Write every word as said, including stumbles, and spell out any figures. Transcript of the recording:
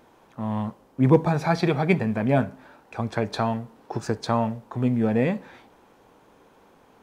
어, 위법한 사실이 확인된다면 경찰청, 국세청, 금융위원회